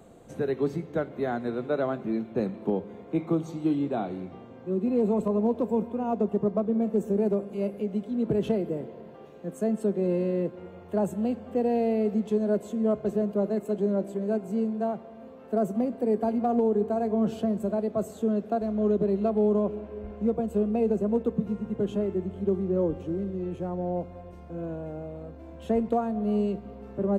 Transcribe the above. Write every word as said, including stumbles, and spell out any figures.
Essere così tanti anni ad andare avanti nel tempo, che consiglio gli dai? Devo dire che sono stato molto fortunato, che probabilmente il segreto è, è di chi mi precede, nel senso che trasmettere di generazioni, io rappresento la terza generazione d'azienda, trasmettere tali valori, tale conoscenza, tale passione, tale amore per il lavoro, io penso che il merito sia molto più di chi ti precede, di chi lo vive oggi, quindi diciamo eh, cento anni per una